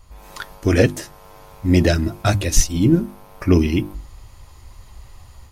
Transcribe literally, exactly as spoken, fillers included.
Paulette, Mesdames A. Cassive, Chloé.